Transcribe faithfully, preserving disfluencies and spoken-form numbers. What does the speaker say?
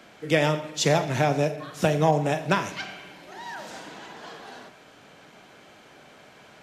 gown. She happened to have that thing on that night.